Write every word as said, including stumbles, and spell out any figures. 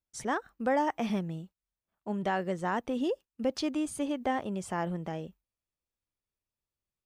فیصلہ بڑا اہم ہے۔ عمدہ غذا تے ہی بچے دی صحت دا انحصار ہوندا ہے۔